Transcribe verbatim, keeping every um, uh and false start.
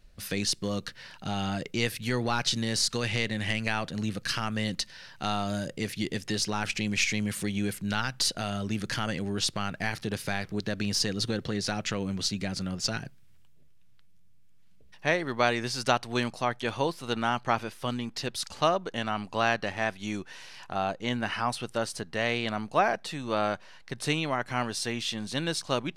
Facebook. Uh, if you're watching this, go ahead and hang out and leave a comment. Uh, if you, if this live stream is streaming for you, if not, uh, leave a comment and we'll respond after the fact. With that being said, let's go ahead and play this outro and we'll see you guys on the other side. Hey everybody, this is Doctor William Clark, your host of the Nonprofit Funding Tips Club, and I'm glad to have you uh, in the house with us today, and I'm glad to uh, continue our conversations. In this club, we